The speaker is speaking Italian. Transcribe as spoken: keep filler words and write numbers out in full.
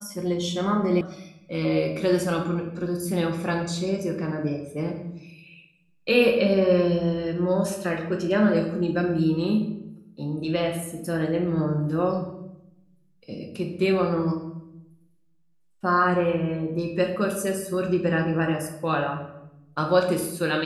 Sur les chemins de l'E- eh, credo sia una pro- produzione o francese o canadese, e eh, mostra il quotidiano di alcuni bambini in diverse zone del mondo eh, che devono fare dei percorsi assurdi per arrivare a scuola, a volte solamente